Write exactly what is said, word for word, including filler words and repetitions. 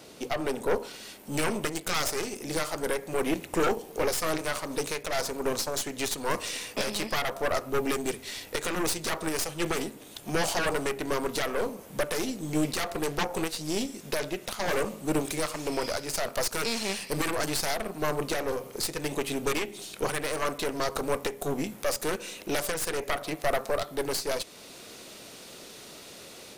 yi am nañ ko ñoom dañuy classé li nga xam ne rek moo di clos wala sans li nga xam ne dañ koy classé mu doon sans suite justement ci par rapport ak boobu leen mbir et que loolu si jàpp nañu sax ñu bëri moo xawoon a métti Mamour Diallo ba tey ñu jàpp ne bokk na ci ñi dal di taxawaloon mbirum ki nga xam ne moo di Adji Sarr parce que mbirum Adji Sarr Mamour Diallo cité nañ ko ci lu bëri wax ne ne éventuellement que moo teg coup bi parce que l'affaire serait partie par rapport ak dénonciation